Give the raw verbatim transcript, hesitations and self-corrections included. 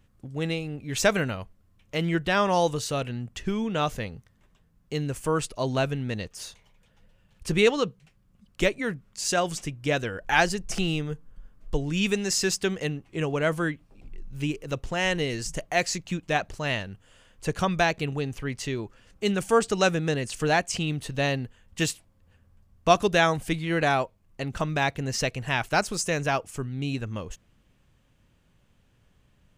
winning, you're seven and oh, and you're down all of a sudden two nothing in the first eleven minutes. To be able to get yourselves together as a team, believe in the system, and you know whatever the the plan is, to execute that plan, to come back and win three two in the first eleven minutes, for that team to then just buckle down, figure it out, and come back in the second half. That's what stands out for me the most.